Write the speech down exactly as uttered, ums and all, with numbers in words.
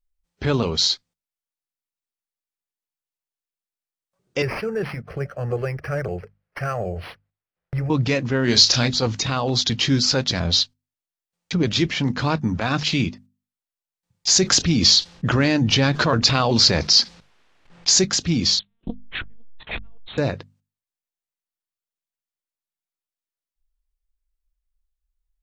Pillows. As soon as you click on the link titled Towels, you will get various types of towels to choose, such as two Egyptian cotton bath sheet, six piece grand jacquard towel sets, six piece set.